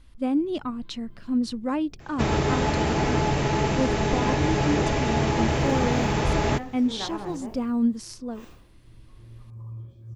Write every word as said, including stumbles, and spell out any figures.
Then the otter comes right up out of the earth with body and tail and four legs and shuffles down the slope.